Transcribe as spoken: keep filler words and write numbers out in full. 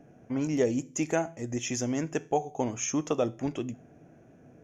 La famiglia Ittica è decisamente poco conosciuta dal punto di